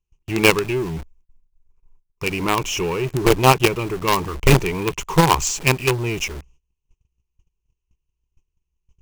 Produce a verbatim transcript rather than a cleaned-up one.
You never do. Lady Mountjoy, who had not yet undergone her painting, looked cross and ill-natured.